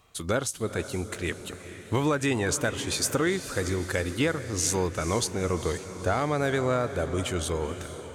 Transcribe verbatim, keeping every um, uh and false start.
Государство таким крепким. Во владение старшей сестры входил карьер с золотоносной рудой. Там она вела добычу золота.